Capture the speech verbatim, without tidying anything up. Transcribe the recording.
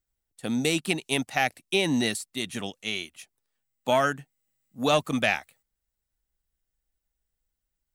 to make an impact in this digital age. Bard, welcome back.